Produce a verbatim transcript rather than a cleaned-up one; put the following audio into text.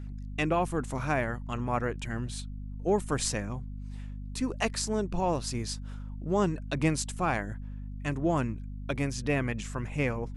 and offered for hire on moderate terms, or for sale, two excellent policies, one against fire and one against damage from hail